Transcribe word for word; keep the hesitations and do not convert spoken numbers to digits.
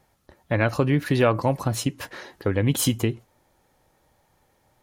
Elle introduit plusieurs grands principes comme la mixité.